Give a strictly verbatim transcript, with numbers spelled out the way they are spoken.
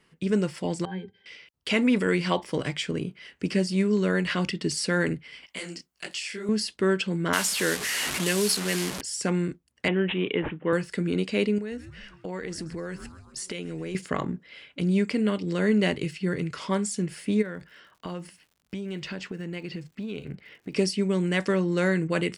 even the false light, can be very helpful actually, because you learn how to discern. And a true spiritual master knows when some energy is worth communicating with or is worth staying away from. And you cannot learn that if you're in constant fear of being in touch with a negative being, because you will never learn what it